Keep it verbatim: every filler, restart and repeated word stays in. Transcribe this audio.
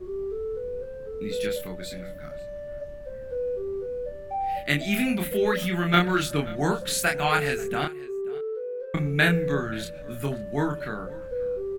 He's just focusing on God. And even before he remembers the works that God has done, he remembers the worker